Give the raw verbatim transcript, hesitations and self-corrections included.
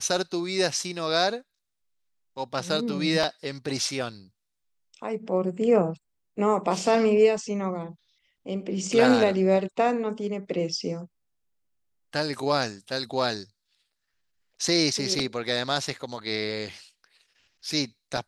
¿Pasar tu vida sin hogar o pasar tu Mm. vida en prisión? Ay, por Dios. No, pasar mi vida sin hogar. En prisión la Claro, libertad no tiene precio. tal cual, tal cual. Sí, sí, sí, Sí, porque además es como que, sí, estás